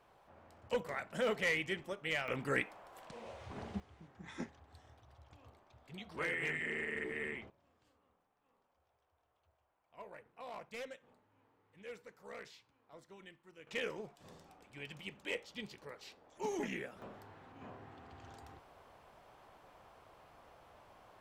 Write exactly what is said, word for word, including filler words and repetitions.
Oh crap, okay, he didn't flip me out, I'm great. Can you grab him? Alright, oh damn it! And there's the Crush. I was going in for the kill. You had to be a bitch, didn't you, Crush? Ooh yeah!